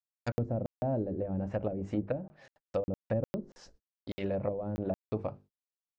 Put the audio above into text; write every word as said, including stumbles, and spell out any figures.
una cosa rara, le, le van a hacer la visita todos los perros y le roban la estufa.